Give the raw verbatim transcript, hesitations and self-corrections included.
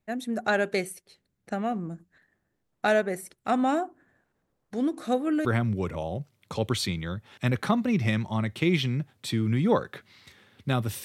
Şimdi arabesk, tamam mı? Arabesk ama bunu coverla Abraham Woodhull, Culper Senior, and accompanied him on occasion to New York. Now, the